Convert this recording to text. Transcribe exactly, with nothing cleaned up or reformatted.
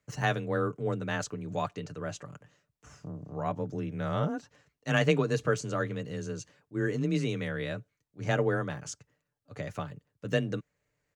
having wear, worn the mask when you walked into the restaurant? Probably not. And I think what this person's argument is, is we were in the museum area. We had to wear a mask. Okay, fine. But then the